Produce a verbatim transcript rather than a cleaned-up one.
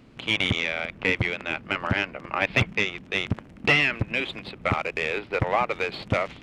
Keeney uh, gave you in that memorandum. I think the, the damned nuisance about it is that a lot of this stuff